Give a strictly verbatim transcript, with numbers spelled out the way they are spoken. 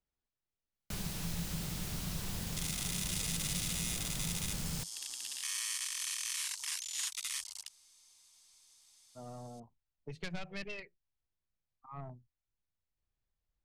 हाँ, इसके साथ मेरे। हाँ